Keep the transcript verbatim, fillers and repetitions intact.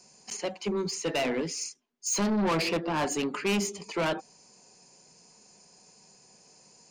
Septimius Severus, sun worship has increased throughout